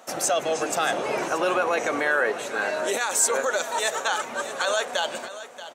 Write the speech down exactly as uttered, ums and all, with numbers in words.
himself over time. A little bit like a marriage then. Yeah, sort of. Yeah, I like that. I like